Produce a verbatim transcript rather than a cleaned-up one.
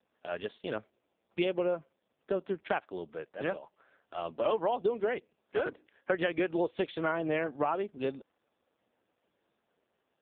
uh, just, you know, be able to go through traffic a little bit. That's yep. all. Uh, but overall, doing great. Good. Heard you had a good little six to nine there, Robbie. Good.